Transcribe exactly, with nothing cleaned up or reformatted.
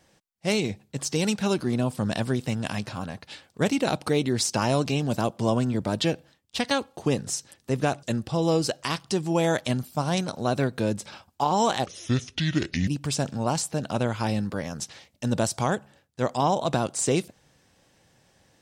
Hey, it's Danny Pellegrino from Everything Iconic. Ready to upgrade your style game without blowing your budget? Check out Quince. They've got Polos, activewear, and fine leather goods, all at fifty to eighty percent less than other high-end brands. And the best part? They're all about safe